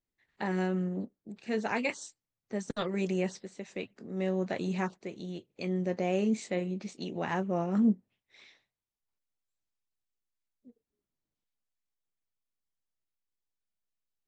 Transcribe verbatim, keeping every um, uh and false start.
Um, because I guess there's not really a specific meal that you have to eat in the day, so you just eat whatever.